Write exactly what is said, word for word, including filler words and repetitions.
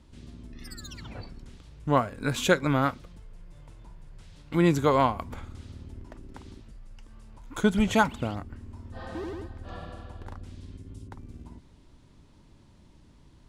Right, let's check the map. We need to go up. Could we jack that?